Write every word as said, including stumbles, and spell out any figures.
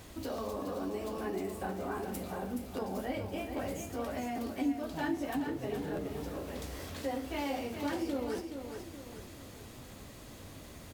Neoman è stato anche traduttore e questo è, è importante anche per il traduttore, perché quando